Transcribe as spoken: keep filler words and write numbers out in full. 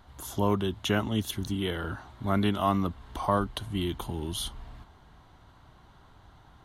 floated gently through the air, landing on the parked vehicles.